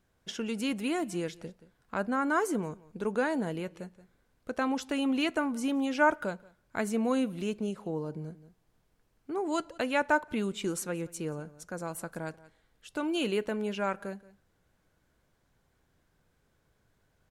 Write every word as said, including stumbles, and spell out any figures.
У людей две одежды. Одна на зиму, другая на лето. Потому что им летом в зимний жарко, а зимой в летний холодно. «Ну вот, а я так приучил свое тело», — сказал Сократ, — «что мне летом не жарко,